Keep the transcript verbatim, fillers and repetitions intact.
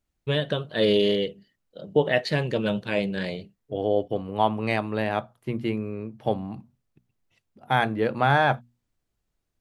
แม้กำไอพวกแอคชั่นกำลังภายในโอ้โหผมงอมแงมเลยครับจริงๆผมอ่านเยอะมาก